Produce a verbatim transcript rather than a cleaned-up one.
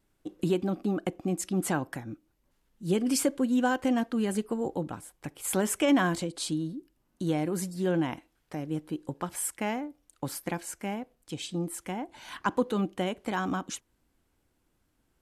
jednotným etnickým celkem. Jen když se podíváte na tu jazykovou oblast, tak slezské nářečí je rozdílné té větvy opavské, ostravské, těšínské a potom té, která má už